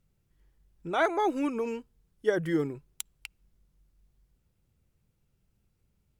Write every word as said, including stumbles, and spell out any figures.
Nine mo hu num yɛ aduonu.